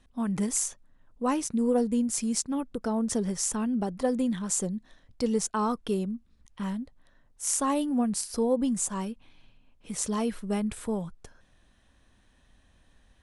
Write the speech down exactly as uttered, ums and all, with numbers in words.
On this, wise Nur al-Din ceased not to counsel his son Badr al-Din Hasan till his hour came, and, sighing one sobbing sigh, his life went forth.